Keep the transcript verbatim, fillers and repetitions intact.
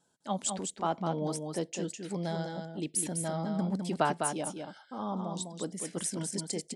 общо отпадналост, чувство на липса на, на мотивация, а, може да бъде свързано с чести